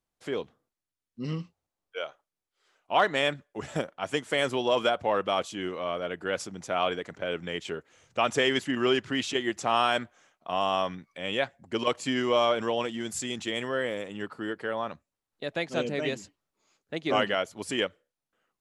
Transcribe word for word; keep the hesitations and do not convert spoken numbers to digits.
field. Mm-hmm. Yeah. All right, man. I think fans will love that part about you, uh, that aggressive mentality, that competitive nature. Dontavius, we really appreciate your time. Um, and, yeah, good luck to uh, enrolling at U N C in January and your career at Carolina. Yeah, thanks, Dontavius. Thank you. Thank you. All right, guys. We'll see you.